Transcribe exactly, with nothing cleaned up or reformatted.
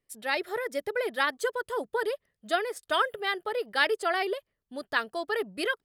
taxi driver ଯେତେବେଳେ ରାଜପଥ ଉପରେ ଜଣେ ଷ୍ଟଣ୍ଟମ୍ୟାନ୍ ପରି ଗାଡ଼ି ଚଳାଇଲେ, ମୁଁ ତାଙ୍କ ଉପରେ ବିରକ୍ତ